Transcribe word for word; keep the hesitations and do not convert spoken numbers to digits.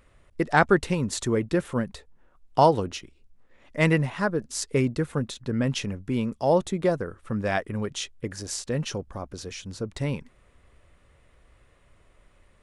It appertains to a different ology, and inhabits a different dimension of being altogether from that in which existential propositions obtain.